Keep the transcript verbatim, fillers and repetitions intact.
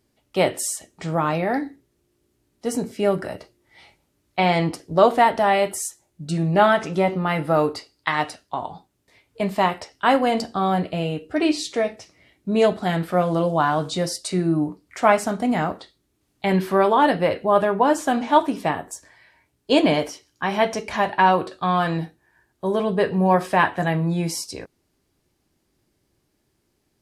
gets drier, doesn't feel good. And low-fat diets do not get my vote at all. In fact, I went on a pretty strict meal plan for a little while just to try something out. And for a lot of it, while there was some healthy fats in it, I had to cut out on a little bit more fat than I'm used to.